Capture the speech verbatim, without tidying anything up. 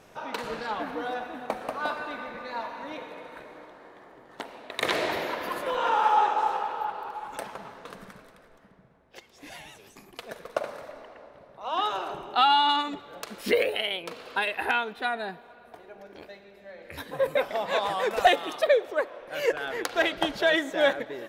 I figured it out, bruh. I figured it out, Rick. Um, dang. I, I'm trying to. Hit him with the fakey tray. Oh, no. Fakey tray flip. That's savage. Fakey tray flip.